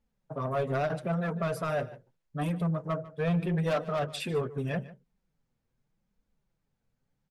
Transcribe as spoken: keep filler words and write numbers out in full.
तो हवाई जहाज करने को पैसा है, नहीं तो मतलब ट्रेन की भी यात्रा अच्छी होती है।